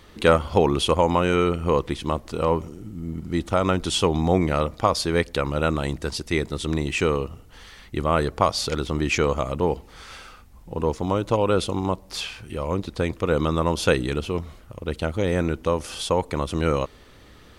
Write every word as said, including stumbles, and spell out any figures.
På håll så har man ju hört liksom att ja, vi tränar inte så många pass i veckan med denna intensiteten som ni kör i varje pass eller som vi kör här då. Och då får man ju ta det som att jag har inte tänkt på det, men när de säger det så ja, det kanske är en av sakerna som gör